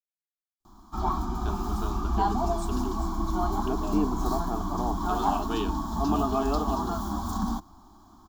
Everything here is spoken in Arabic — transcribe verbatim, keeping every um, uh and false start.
كان مثلا داخل نص مليون. لا كتير بصراحة، حرام. العربية أما أنا غيرها